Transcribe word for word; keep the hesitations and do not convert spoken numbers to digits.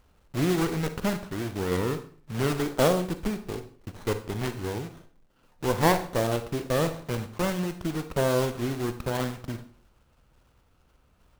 We were in a country where nearly all the people, except the Negroes, were hostile to us and friendly to the cause we were trying to